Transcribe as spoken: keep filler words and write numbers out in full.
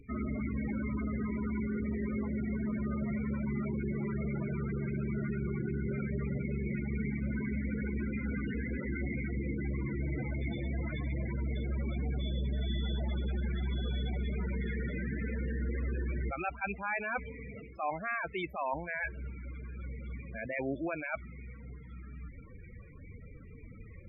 สำหรับคันท้ายนะครับสองห้าสี่สองนะฮะแดวูอ้วนนะครับ